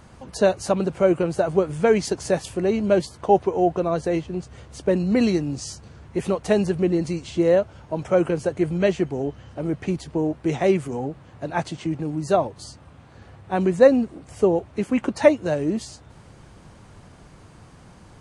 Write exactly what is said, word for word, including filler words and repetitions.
To some of the programmes that have worked very successfully. Most corporate organisations spend millions, if not tens of millions each year on programmes that give measurable and repeatable behavioural and attitudinal results. And we've then thought if we could take those